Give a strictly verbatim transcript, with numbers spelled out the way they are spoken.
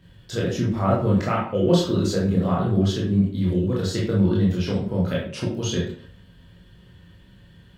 treogtyve pegede på en klar overskridelse af den generelle målsætning i Europa, der sigter mod en inflation på omkring to procent.